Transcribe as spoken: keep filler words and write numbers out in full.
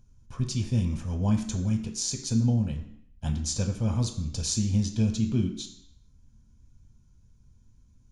Pretty thing for a wife to wake at six in the morning, and instead of her husband to see his dirty boots.